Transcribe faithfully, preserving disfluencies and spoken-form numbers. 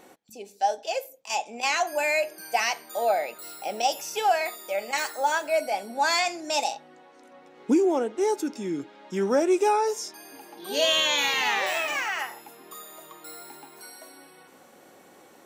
to focus at now word dot org and make sure they're not longer than one minute. We want to dance with you. You ready, guys? Yeah! yeah.